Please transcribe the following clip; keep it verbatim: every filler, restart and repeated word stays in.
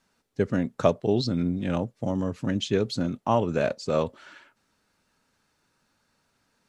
different couples and, you know, former friendships and all of that. So